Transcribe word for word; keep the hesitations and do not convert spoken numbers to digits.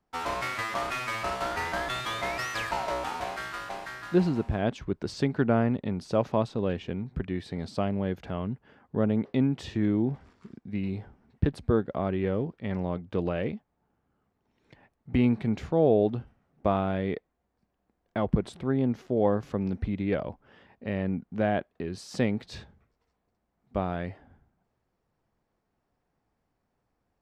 This is a patch with the Synchrodyne in self-oscillation, producing a sine wave tone, running into the Pittsburgh Audio analog delay, being controlled by outputs three and four from the P D O, and that is synced by